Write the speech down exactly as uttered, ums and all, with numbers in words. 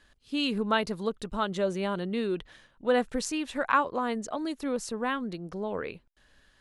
He who might have looked upon Josiana nude would have perceived her outlines only through a surrounding glory.